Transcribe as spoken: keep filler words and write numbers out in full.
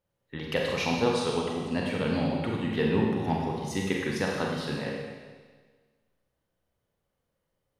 Les quatre chanteurs se retrouvent naturellement autour du piano pour improviser quelques airs traditionnels.